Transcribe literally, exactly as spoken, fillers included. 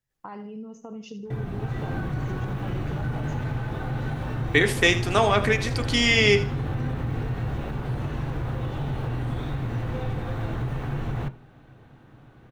ali no restaurante do, do hotel, que seja um parente da casa. Perfeito. Não, eu acredito que